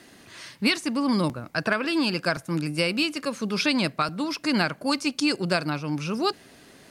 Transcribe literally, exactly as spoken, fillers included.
Версий было много. Отравление лекарством для диабетиков, удушение подушкой, наркотики, удар ножом в живот.